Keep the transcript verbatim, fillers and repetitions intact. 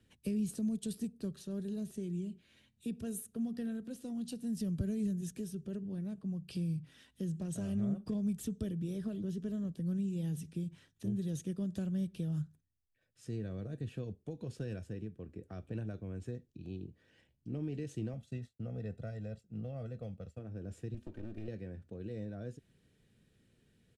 He visto muchos TikToks sobre la serie y pues como que no le he prestado mucha atención, pero dicen es que es súper buena, como que es basada en un Ajá. cómic súper viejo, algo así, pero no tengo ni idea, así que Uf. tendrías que contarme de qué va. Sí, la verdad que yo poco sé de la serie porque apenas la comencé y no miré sinopsis, no miré trailers, no hablé con personas de la serie porque no quería que me spoileen. A veces